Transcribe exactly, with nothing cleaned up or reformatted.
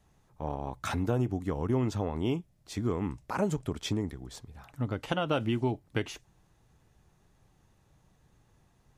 어, 간단히 보기 어려운 상황이 지금 빠른 속도로 진행되고 있습니다. 그러니까 캐나다, 미국, 멕시코